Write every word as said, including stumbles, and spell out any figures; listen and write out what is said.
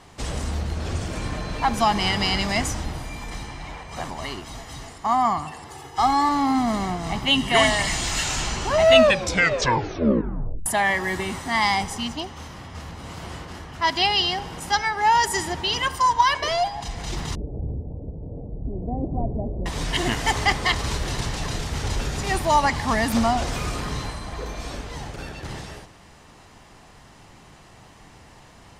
I was on anime anyways. Level eight. Oh. Oh. I think uh, I think the tits are full. Sorry, Ruby. Uh, excuse me? How dare you? Summer Rose is a beautiful woman! She has a lot of charisma.